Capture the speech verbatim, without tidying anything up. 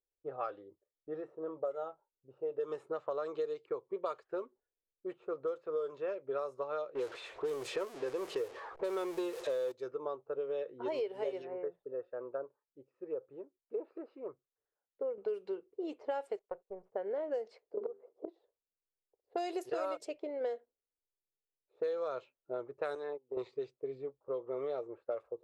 bir haliyim. Birisinin bana bir şey demesine falan gerek yok. Bir baktım üç yıl dört yıl önce biraz daha yakışıklıymışım. Dedim ki hemen bir e, cadı mantarı ve yirmi beş bileşenden iksir yapayım. Gençleşeyim. Dur dur dur. Bir itiraf et bakayım sen. Nereden çıktı bu fikir? Söyle söyle ya, çekinme. Şey var. Bir tane gençleştirici programı yazmışlar.